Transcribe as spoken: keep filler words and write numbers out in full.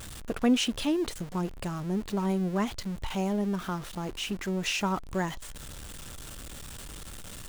but when she came to the white garment lying wet and pale in the half-light, she drew a sharp breath.